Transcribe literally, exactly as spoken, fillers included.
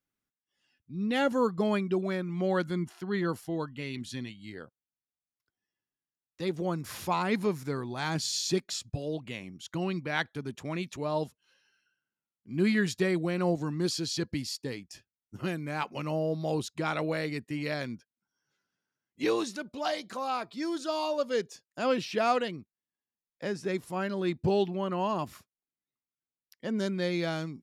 Never going to win more than three or four games in a year. They've won five of their last six bowl games, going back to the twenty twelve New Year's Day win over Mississippi State. And that one almost got away at the end. Use the play clock. Use all of it. I was shouting as they finally pulled one off. And then they um,